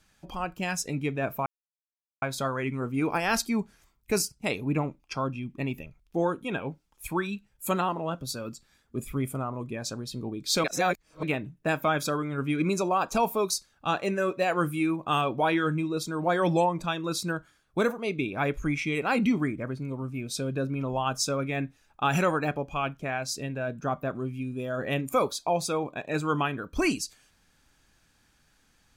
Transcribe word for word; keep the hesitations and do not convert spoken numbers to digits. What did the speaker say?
Podcast and give that five, five star rating review. I ask you because, hey, we don't charge you anything for, you know, three phenomenal episodes with three phenomenal guests every single week. So again, that five star rating review, it means a lot. Tell folks uh, in the, that review uh, why you're a new listener, why you're a long time listener, whatever it may be. I appreciate it. I do read every single review, so it does mean a lot. So again, uh, head over to Apple Podcasts and uh, drop that review there. And folks, also as a reminder, please